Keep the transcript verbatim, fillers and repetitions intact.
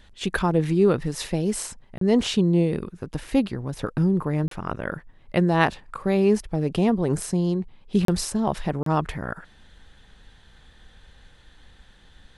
She caught a view of his face, and then she knew that the figure was her own grandfather, and that, crazed by the gambling scene, he himself had robbed her.